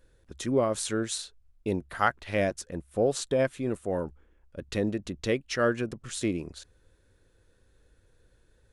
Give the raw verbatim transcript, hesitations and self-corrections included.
The two officers, in cocked hats and full staff uniform, attended to take charge of the proceedings.